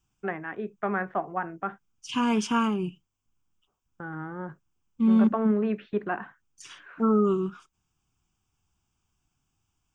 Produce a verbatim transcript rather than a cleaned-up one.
ไหนนะอีกประมาณสองวันปะใช่ใช่อ่าอืมันก็ต้องมรีบคิดละเออ